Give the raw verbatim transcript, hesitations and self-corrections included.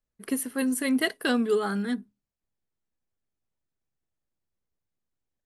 Porque você foi no seu intercâmbio lá, né?